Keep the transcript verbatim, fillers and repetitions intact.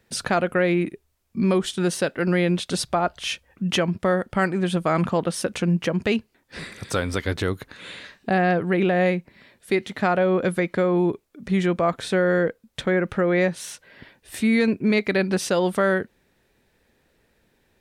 this category, most of the Citroen range dispatch jumper. Apparently there's a van called a Citroen Jumpy. That sounds like a joke. Uh, Relay, Fiat Ducato, Iveco, Peugeot Boxer, Toyota Pro Ace. Few make it into silver.